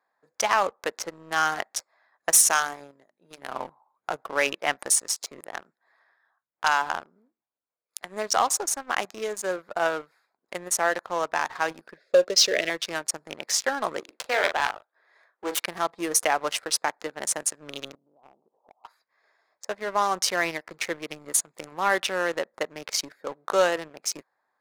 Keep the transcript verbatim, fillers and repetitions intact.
doubt, but to not assign, you know, a great emphasis to them. Um, and there's also some ideas of, of in this article about how you could focus your energy on something external that you care about, which can help you establish perspective and a sense of meaning beyond yourself. So if you're volunteering or contributing to something larger that, that makes you feel good and makes you